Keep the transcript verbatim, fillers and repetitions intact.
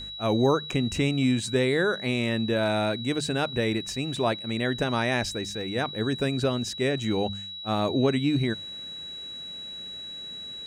Uh, work continues there, and uh, give us an update. It seems like, I mean, every time I ask, they say, yep, everything's on schedule. Uh, what are you hearing?